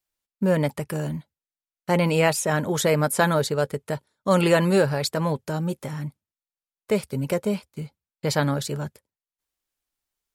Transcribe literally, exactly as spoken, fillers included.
Myönnettäköön. Hänen iässään useimmat sanoisivat, että on liian myöhäistä muuttaa mitään. Tehty mikä tehty, he sanoisivat.